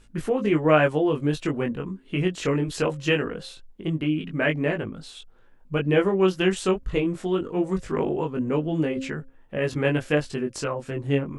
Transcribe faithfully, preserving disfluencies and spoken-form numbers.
Before the arrival of Mister Wyndham, he had shown himself generous, indeed magnanimous, but never was there so painful an overthrow of a noble nature as manifested itself in him.